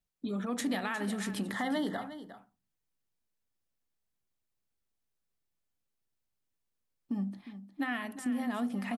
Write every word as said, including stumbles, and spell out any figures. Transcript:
有时候吃点辣的就是挺开胃的。嗯，那今天聊的挺开